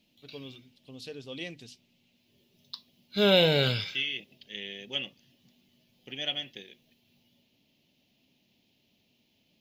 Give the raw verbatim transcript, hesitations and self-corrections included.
con los, con los seres dolientes. Sí, eh, bueno, primeramente,